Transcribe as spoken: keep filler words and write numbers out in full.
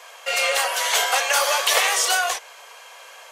I know I can't slow